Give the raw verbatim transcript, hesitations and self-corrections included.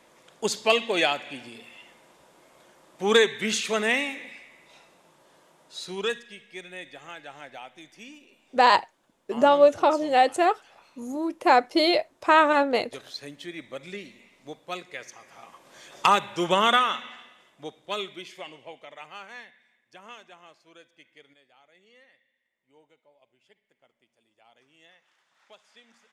उस पल को याद कीजिए, पूरे विश्व ने सूरज की किरणें जहां जहां जाती थी. Bah, dans votre ordinateur, vous tapez paramètres. जब सेंचुरी बदली, वो पल कैसा था? आज दोबारा वो पल विश्व अनुभव कर रहा है, जहां जहां सूरज की किरणें जा रही हैं, योग को अभिषिक्त करती चली जा रही हैं. पश्चिम से